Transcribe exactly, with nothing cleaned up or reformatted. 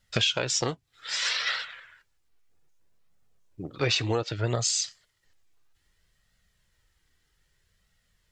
Das ist scheiße. Welche Monate wären das?